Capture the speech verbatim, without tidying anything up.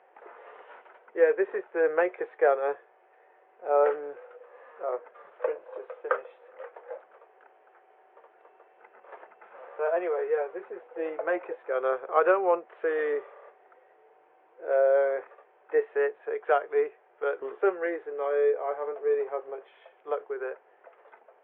Yeah, this is the Maker scanner. Um, oh, print's just finished. So anyway, yeah, this is the Maker scanner. I don't want to uh, diss it exactly, but for some reason I, I haven't really had much luck with it.